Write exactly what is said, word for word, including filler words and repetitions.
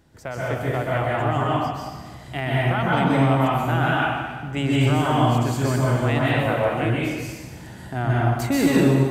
Out of fifty-five pound drums, and probably more often than not, these drums just go into landfill by use. Um, two,